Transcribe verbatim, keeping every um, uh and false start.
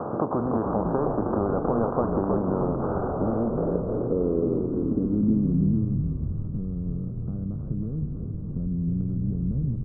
peu connu des Français, c'est que la première fois qu'il y a eu une visite euh, qui a donné lieu euh, à la Marseillaise, la mélodie elle-même,